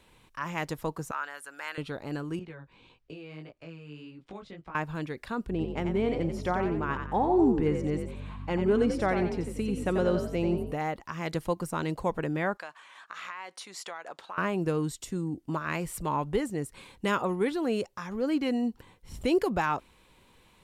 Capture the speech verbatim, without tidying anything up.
I had to focus on as a manager and a leader in a Fortune five hundred company, and, and then in starting my own business and really starting to see some of those things that I had to focus on in corporate America, I had to start applying those to my small business. Now, originally, I really didn't think about